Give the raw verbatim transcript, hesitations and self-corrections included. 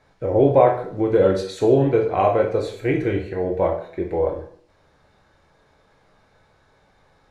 Roback wurde als Sohn des Arbeiters Friedrich Roback geboren.